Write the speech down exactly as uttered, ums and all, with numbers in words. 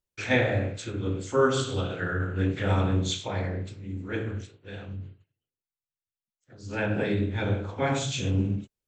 pen to the first letter that God inspired to be written to them. Because then they had a question